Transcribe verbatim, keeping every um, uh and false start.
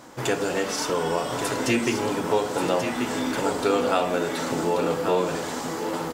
Ik heb daar echt zo wat verdieping in geboord en dan kan ik doorgaan met het gewone boren.